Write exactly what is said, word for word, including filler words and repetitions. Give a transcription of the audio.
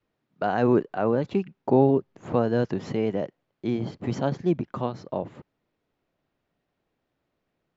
but I would I would actually go further to say that it is precisely because of